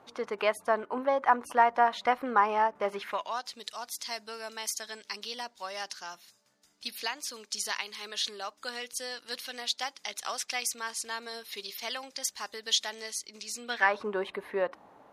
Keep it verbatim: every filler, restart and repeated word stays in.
berichtete gestern Umweltamtsleiter Steffen Meyer, der sich vor Ort mit Ortsteilbürgermeisterin Angela Breuer traf. Die Pflanzung dieser einheimischen Laubgehölze wird von der Stadt als Ausgleichsmaßnahme für die Fällung des Pappelbestandes in diesen Bereichen durchgeführt.